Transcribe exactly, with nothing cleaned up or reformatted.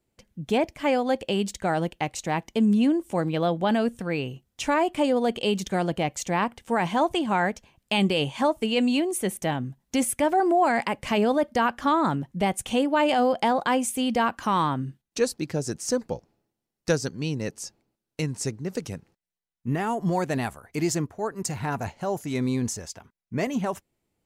Get Kyolic Aged Garlic Extract Immune Formula one oh three. Try Kyolic Aged Garlic Extract for a healthy heart and a healthy immune system. Discover more at kyolic dot com. That's K Y O L I C dot com. Just because it's simple doesn't mean it's insignificant. Now more than ever, it is important to have a healthy immune system. Many health